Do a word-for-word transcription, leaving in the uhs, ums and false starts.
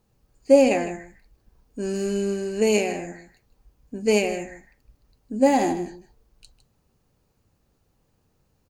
there, there, there, then.